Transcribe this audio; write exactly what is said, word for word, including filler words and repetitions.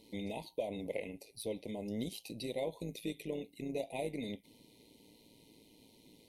im Nachbarn brennt, sollte man nicht die Rauchentwicklung in der eigenen